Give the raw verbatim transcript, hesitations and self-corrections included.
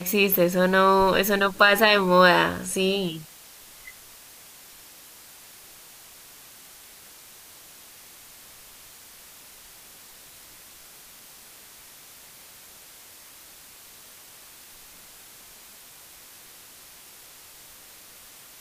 existe, eso no, eso no pasa de moda, sí.